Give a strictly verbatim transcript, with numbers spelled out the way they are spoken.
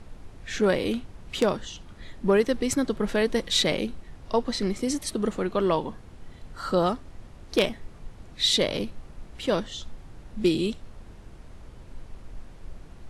Shui, ποιος. Μπορείτε επίσης να το προφέρετε shay, όπως συνηθίζεται στον προφορικό λόγο. Χ και shay, ποιος. B